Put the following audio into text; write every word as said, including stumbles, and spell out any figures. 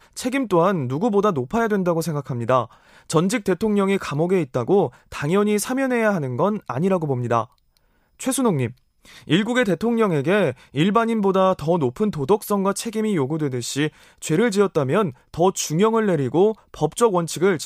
책임 또한 누구보다 높아야 된다고 생각합니다. 전직 대통령이 감옥에 있다고 당연히 사면해야 하는 건 아니라고 봅니다. 최순옥님, 일국의 대통령에게 일반인보다 더 높은 도덕성과 책임이 요구되듯이 죄를 지었다면 더 중형을 내리고 법적 원칙을